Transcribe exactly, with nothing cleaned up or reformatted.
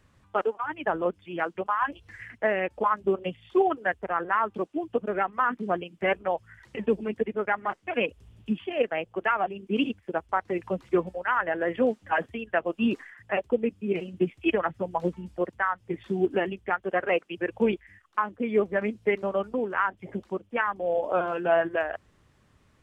da domani, dall'oggi al domani, eh, quando nessun, tra l'altro, punto programmatico all'interno del documento di programmazione diceva, ecco, dava l'indirizzo da parte del Consiglio Comunale alla Giunta, al Sindaco di eh, come dire, investire una somma così importante sull'impianto del rugby, per cui anche io ovviamente non ho nulla, anzi supportiamo eh, l- l-